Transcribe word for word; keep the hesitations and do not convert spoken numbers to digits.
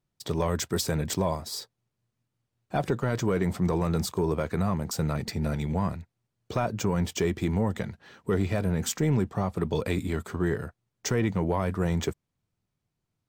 a large percentage loss. After graduating from the London School of Economics in nineteen ninety-one, Platt joined J P Morgan, where he had an extremely profitable eight-year career, trading a wide range of